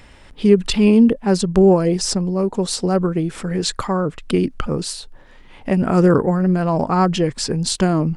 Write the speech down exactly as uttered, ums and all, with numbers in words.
He obtained as a boy some local celebrity for his carved gateposts and other ornamental objects in stone.